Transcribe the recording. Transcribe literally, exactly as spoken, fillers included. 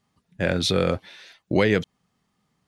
as a way of